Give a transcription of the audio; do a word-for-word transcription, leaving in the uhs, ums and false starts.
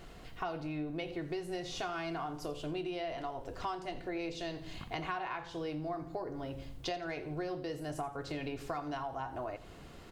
how to make your business shine on social media and all of the content creation, and how to actually, more importantly, generate real business opportunity from all that noise.